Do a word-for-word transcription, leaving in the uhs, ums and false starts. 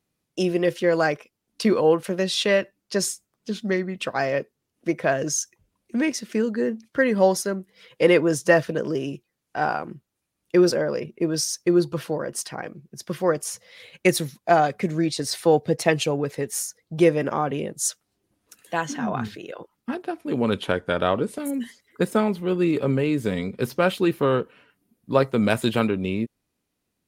even if you're like too old for this shit, just just maybe try it because it makes you feel good, pretty wholesome, and it was definitely um it was early. It was it was before its time. It's before it's it's uh could reach its full potential with its given audience. That's how I feel. I definitely want to check that out. It sounds it sounds really amazing, especially for like the message underneath.